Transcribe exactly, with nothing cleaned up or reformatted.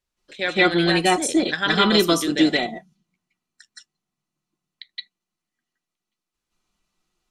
care for him when he got sick. Now, how, now, how many of us would do that?